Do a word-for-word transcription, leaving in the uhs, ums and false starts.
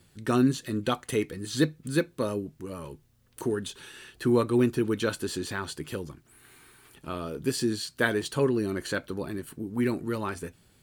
guns and duct tape and zip zip uh, uh, cords to uh, go into a justice's house to kill them. Uh, this is that is totally unacceptable, and if we don't realize that